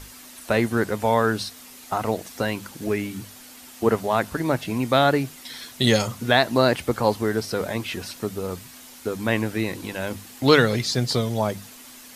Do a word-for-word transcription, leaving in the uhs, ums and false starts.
favorite of ours, I don't think we would have liked pretty much anybody. Yeah. That much because we we're just so anxious for the the main event, you know. Literally, since I'm like